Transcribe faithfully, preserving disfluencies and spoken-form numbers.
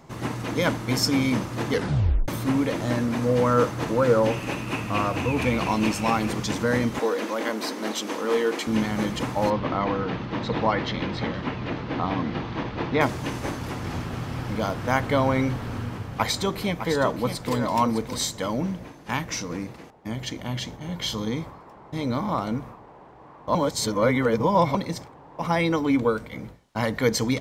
yeah, basically get food and more oil uh, moving on these lines, which is very important, like I mentioned earlier, to manage all of our supply chains here. Um, yeah, we got that going. I still can't figure still out can't what's going on with the stone. Actually, actually, actually, actually, hang on. Oh, it's like right. Oh, it's finally working. Alright, good. So we